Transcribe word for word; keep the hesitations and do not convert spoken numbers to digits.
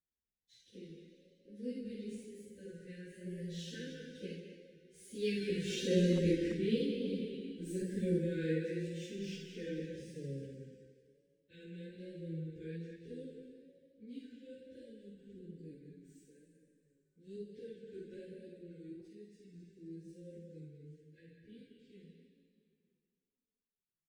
Выбились из-под вязаной шапки, съехавшая на бикрень, закрывая девчушке обзор. А на новом пальто не хватало пуговицы. Вот только дорогую тетеньку из органов опеки